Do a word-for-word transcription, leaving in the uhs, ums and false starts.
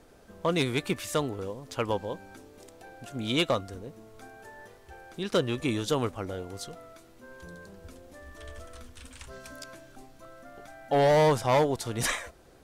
아니 왜 이렇게 비싼 거야? 잘 봐봐. 좀 이해가 안 되네. 일단 여기에 요점을 발라요. 그죠? 어 사억 오천이네